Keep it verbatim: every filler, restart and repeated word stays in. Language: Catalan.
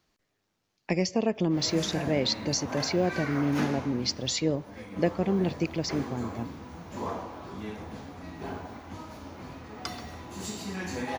Aquesta reclamació serveix de citació a termini a l'Administració d'acord amb l'article cinquanta.